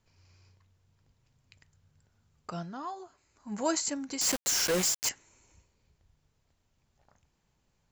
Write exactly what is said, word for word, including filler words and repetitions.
канал восемьдесят шесть